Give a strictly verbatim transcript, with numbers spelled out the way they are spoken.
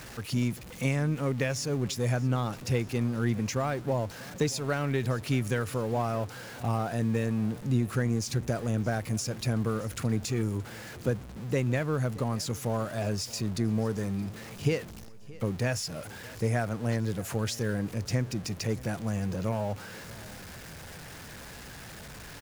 Kharkiv and Odessa, which they have not taken or even tried. Well, they surrounded Kharkiv there for a while, uh, and then the Ukrainians took that land back in September of twenty-two. But they never have gone so far as to do more than hit Odessa. They haven't landed a force there and attempted to take that land at all.